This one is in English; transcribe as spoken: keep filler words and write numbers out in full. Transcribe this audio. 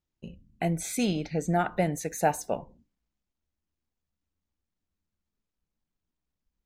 and seed has not been successful.